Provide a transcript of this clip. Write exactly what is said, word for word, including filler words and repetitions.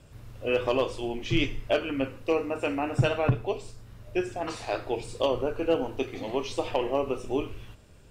آه خلاص ومشيت قبل ما تقعد مثلا معانا سنه بعد الكورس تدفع نص حق الكورس. اه ده كده منطقي، ما بقولش صح ولا غلط، بس بقول